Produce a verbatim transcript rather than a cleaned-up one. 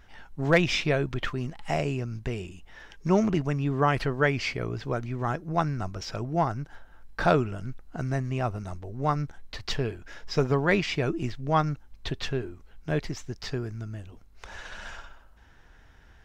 ratio between A and B. Normally when you write a ratio as well, you write one number, so one colon and then the other number, one to two. So the ratio is one to two. Notice the two in the middle.